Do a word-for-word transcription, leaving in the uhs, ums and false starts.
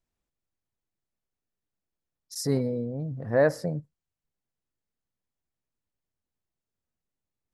Sim, é sim.